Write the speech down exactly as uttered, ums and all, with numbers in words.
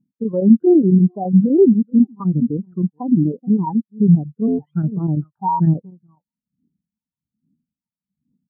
The rain came and fell very nicely out of this when suddenly Anne, who had very sharp eyes, called out,